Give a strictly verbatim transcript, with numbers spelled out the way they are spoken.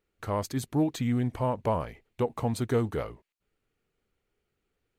Cast is brought to you in part by dot com to go go.